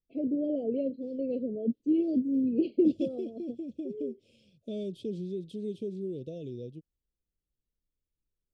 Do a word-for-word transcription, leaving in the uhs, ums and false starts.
太多了，练成那个什么肌肉记忆，你知道吗？呃，确实是，这个确实是有道理的。就